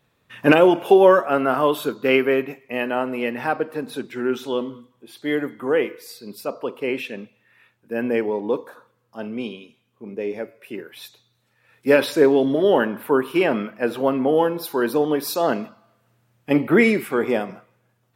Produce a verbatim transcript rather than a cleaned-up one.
And I will pour on the house of David and on the inhabitants of Jerusalem the spirit of grace and supplication. Then they will look on me, whom they have pierced. Yes, they will mourn for him as one mourns for his only son, and grieve for him